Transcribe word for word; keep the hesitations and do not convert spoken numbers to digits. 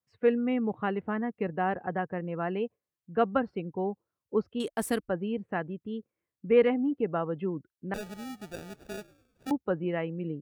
اس film میں مخالفانہ کردار ادا کرنے والے گبر سنگھ کو اس کی اثر پذیر سادیتی بے رحمی کے باوجود ناظرین کی جانب سے خوب پذیرائی ملی۔